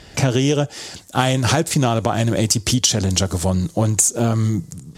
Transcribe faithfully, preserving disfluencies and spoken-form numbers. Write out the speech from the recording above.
Karriere ein Halbfinale bei einem A T P Challenger gewonnen. Und ähm,